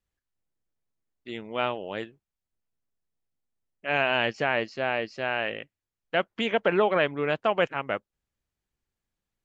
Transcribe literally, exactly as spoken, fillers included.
จริงว่าโอ้ยอ่าอ่าใช่ใช่ใช่แล้วพี่ก็เป็นโรคอะไรไม่รู้นะต้องไปทำแบบ